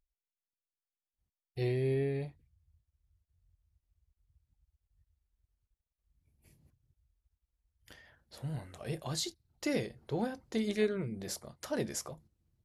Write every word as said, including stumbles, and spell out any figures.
ええ。そうなんだ。え、味ってどうやって入れるんですか？タレですか？